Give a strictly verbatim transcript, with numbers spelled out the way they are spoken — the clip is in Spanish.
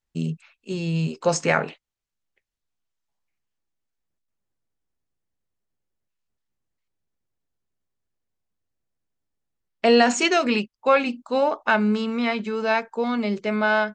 y, y costeable. El ácido glicólico a mí me ayuda con el tema